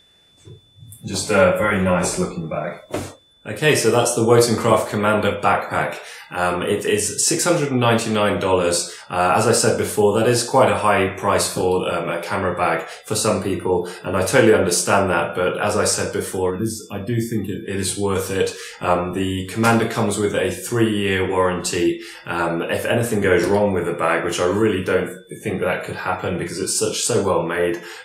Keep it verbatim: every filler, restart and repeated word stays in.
Just a very nice looking bag. Okay, so that's the Wotan Craft Commander backpack. Um, it is six hundred ninety-nine dollars. Uh, as I said before, that is quite a high price for um, a camera bag for some people, and I totally understand that. But as I said before, it is, I do think it, it is worth it. Um, the Commander comes with a three-year warranty. Um, if anything goes wrong with the bag, which I really don't think that could happen because it's such so well made,